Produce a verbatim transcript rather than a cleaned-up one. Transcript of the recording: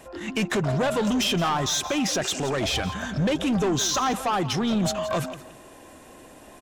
It could revolutionize space exploration, making those sci-fi dreams of